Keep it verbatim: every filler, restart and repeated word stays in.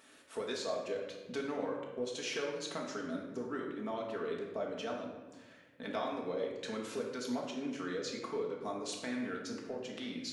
For this object, de Noort was to show his countrymen the route inaugurated by Magellan, and on the way to inflict as much injury as he could upon the Spaniards and Portuguese